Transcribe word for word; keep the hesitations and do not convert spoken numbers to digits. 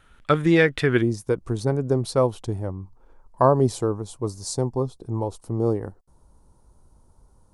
Of the activities that presented themselves to him, army service was the simplest and most familiar.